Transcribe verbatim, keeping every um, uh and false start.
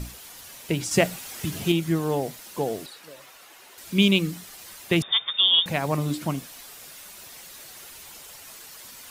They set behavioral goals. Yeah. Meaning, they say, okay, I want to lose twenty